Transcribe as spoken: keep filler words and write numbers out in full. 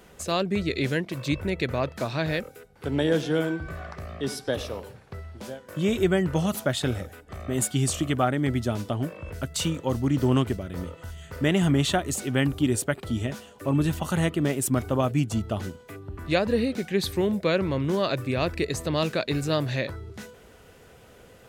साल भी ये इवेंट जीतने के बाद कहा है, The Mayorjeune is special. ये इवेंट बहुत स्पेशल है। मैं इसकी हिस्ट्री के बारे में भी जानता हूँ, अच्छी और बुरी दोनों के बारे में। मैंने हमेशा इस इवेंट की रिस्पेक्ट की है और मुझे फ़ख्र है कि मैं इस मर्तबा भी जीता हूँ। याद रहे कि क्रिस फ्रूम पर ममनुआ अद्वियात के इस्तेमाल का इल्ज़ाम है।